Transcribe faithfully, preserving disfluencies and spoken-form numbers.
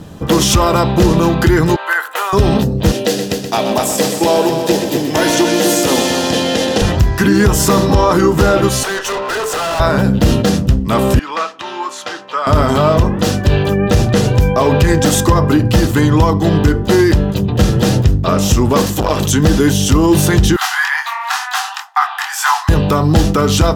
Tu chora por não crer no perdão. Amassa e flora um pouco mais de opção. Criança morre, o velho sente o pesar na fila do hospital. Alguém descobre que vem logo um bebê. A chuva forte me deixou sem te ver. A crise aumenta, a multa já